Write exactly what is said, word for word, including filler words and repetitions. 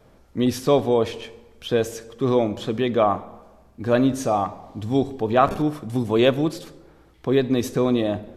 miejscowość, przez którą przebiega granica dwóch powiatów, dwóch województw. Po jednej stronie